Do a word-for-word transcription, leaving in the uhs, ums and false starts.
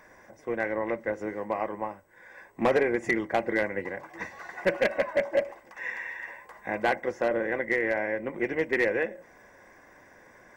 சோனியா அகர்வால் பேசுறதுக்கு ரொம்ப ஆர்வமா மதுரை ரசிகர்கள் காத்திருக்காங்கன்னு நினைக்கிறேன். டாக்டர் சார் எனக்கு எதுவுமே தெரியாது.